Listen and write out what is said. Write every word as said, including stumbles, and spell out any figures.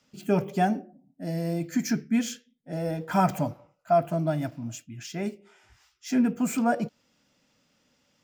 dikdörtgen e, küçük bir e, karton. Kartondan yapılmış bir şey. Şimdi pusula